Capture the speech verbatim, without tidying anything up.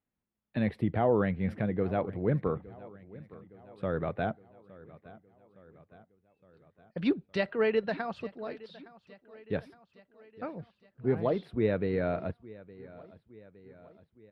N X T Power Rankings kind of goes out with a whimper. Sorry about that. Sorry about that. Sorry about that. Sorry about that. Have you decorated the house with lights? Yes. Oh, we have lights. We have a. Uh, a we have a. Uh, we have a. Uh, we have